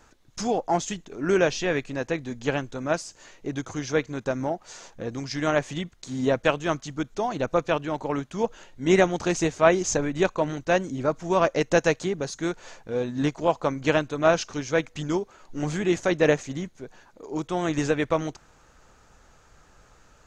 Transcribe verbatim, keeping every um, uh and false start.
pour ensuite le lâcher avec une attaque de Geraint Thomas et de Kruijswijk notamment. Euh, donc Julien Alaphilippe qui a perdu un petit peu de temps, il n'a pas perdu encore le tour, mais il a montré ses failles. Ça veut dire qu'en montagne il va pouvoir être attaqué parce que euh, les coureurs comme Geraint Thomas, Kruijswijk, Pinot ont vu les failles d'Alaphilippe, autant il les avait pas montrées.